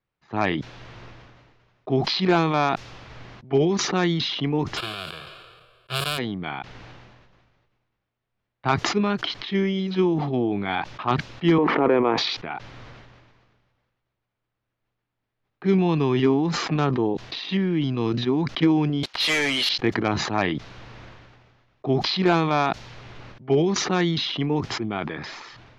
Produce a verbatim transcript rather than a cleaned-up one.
さい。こちらは防災下妻ただいま竜巻注意情報が発表されました。雲の様子など周囲の状況に注意してください。こちらは防災下妻です。